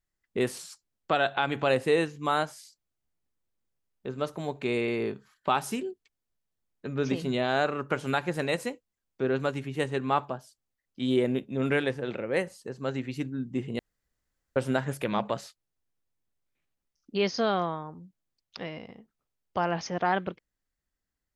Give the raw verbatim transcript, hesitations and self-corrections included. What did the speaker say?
Es, para, a mi parecer, es más, es más como que fácil pues, Sí. diseñar personajes en ese, pero es más difícil hacer mapas. Y en, en Unreal es al revés, es más difícil diseñar personajes que mapas. Y eso, eh, para cerrar,